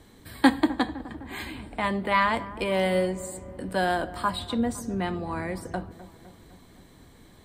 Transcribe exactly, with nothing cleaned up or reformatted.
And that is the posthumous memoirs of